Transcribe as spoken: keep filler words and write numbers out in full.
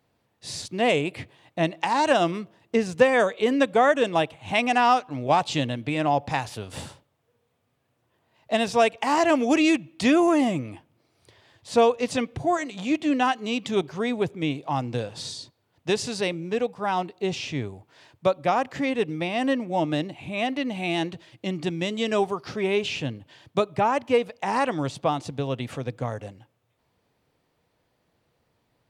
snake, and Adam is there in the garden, like hanging out and watching and being all passive. And it's like, Adam, what are you doing? So it's important. You do not need to agree with me on this. This is a middle ground issue. But God created man and woman hand in hand in dominion over creation. But God gave Adam responsibility for the garden.